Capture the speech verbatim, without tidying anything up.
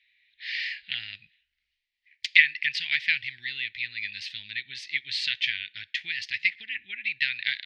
Um, and and so I found him really appealing in this film, and it was it was such a, a twist. I think what did what had he done? I,